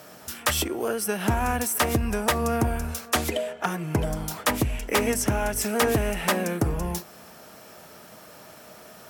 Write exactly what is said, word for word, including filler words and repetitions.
She was the hottest in the world. I know it's hard to let her go.